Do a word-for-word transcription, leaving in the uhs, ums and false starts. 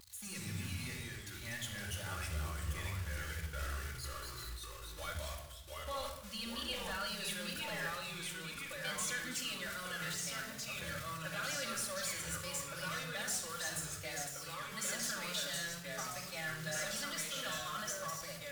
The immediate tangible value of getting better at battery sources. Why bottoms? Why well, bottoms? The immediate value is really clear. Value is really clear. And certainty in your own understanding. Okay. Evaluating sources is basically your best defense against misinformation, propaganda, even just, you know, honest propaganda.